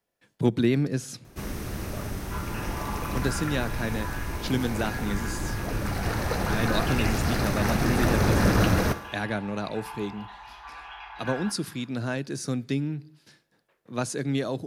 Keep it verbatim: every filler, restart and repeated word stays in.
Problem ist, und das sind ja keine schlimmen Sachen, es ist, ja, in Ordnung ist es nicht, aber man kann sich etwas ärgern oder aufregen. Aber Unzufriedenheit ist so ein Ding, was irgendwie auch